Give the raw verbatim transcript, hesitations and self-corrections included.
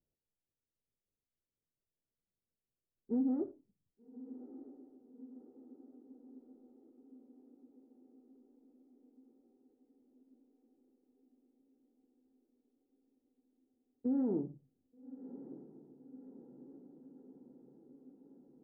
Uhum. Hum.